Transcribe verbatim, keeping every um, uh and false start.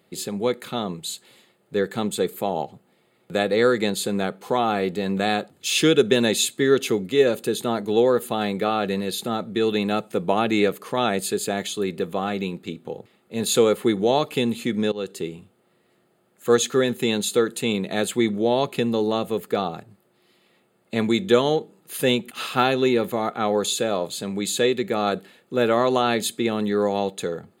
And what comes? There comes a fall. That arrogance and that pride and that should have been a spiritual gift is not glorifying God, and it's not building up the body of Christ. It's actually dividing people. And so if we walk in humility, First Corinthians thirteen, as we walk in the love of God, and we don't think highly of our, ourselves, and we say to God, let our lives be on your altar.